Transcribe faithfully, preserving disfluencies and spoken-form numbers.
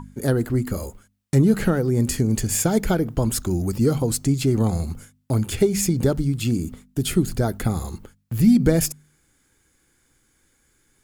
Eric Rico, and you're currently in tune to Psychotic Bump School with your host D J Rome on K C W G the truth dot com. The best